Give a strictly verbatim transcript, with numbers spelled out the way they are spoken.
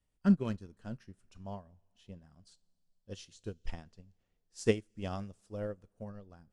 "I'm going to the country for tomorrow," she announced, as she stood panting, safe beyond the flare of the corner lamp